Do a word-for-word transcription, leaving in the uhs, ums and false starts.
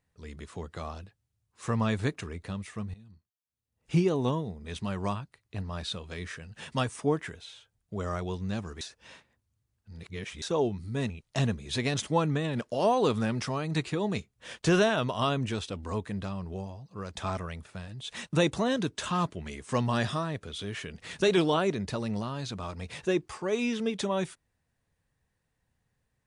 before God, for my victory comes from him. He alone is my rock and my salvation, my fortress, where I will never be. So many enemies against one man, all of them trying to kill me. To them, I'm just a broken-down wall or a tottering fence. They plan to topple me from my high position. They delight in telling lies about me. They praise me to my